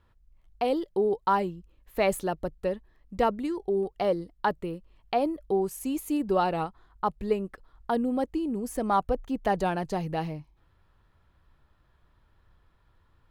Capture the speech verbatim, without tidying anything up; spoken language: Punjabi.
ਐੱਲ ਓ ਆਈ ਫੈਸਲਾ ਪੱਤਰ, ਡਬਲਿਊ ਓ ਐੱਲ ਅਤੇ ਐੱਨ ਓ ਸੀ ਸੀ ਦੁਆਰਾ ਅੱਪਲਿੰਕ ਅਨੁਮਤੀ ਨੂੰ ਸਮਾਪਤ ਕੀਤਾ ਜਾਣਾ ਚਾਹੀਦਾ ਹੈ।